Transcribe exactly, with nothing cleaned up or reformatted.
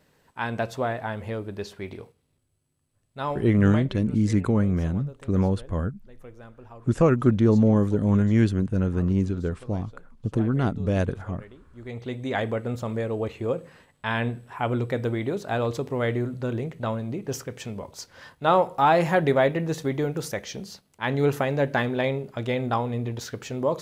And that's why I'm here with this video. Now, for ignorant and easygoing men, for the most part, who thought a good deal more of their own amusement than of the needs of their flock, but they were not bad at heart. You can click the I button somewhere over here and have a look at the videos. I'll also provide you the link down in the description box. Now, I have divided this video into sections, and you will find the timeline again down in the description box.